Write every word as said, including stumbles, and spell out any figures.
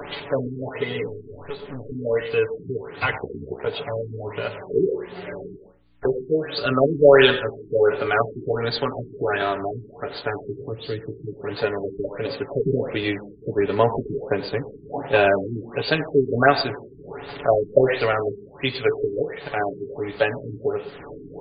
Comunicating custom-generated activity such as more death. Of course, another variant of the mouse is calling this one S Q I R none. That stands for Cross-Reference for Internal Network, and it's the technique we use to do the multi-click fencing. Um, essentially, the mouse is uh, based around the piece of a keyboard, and it's really bent into the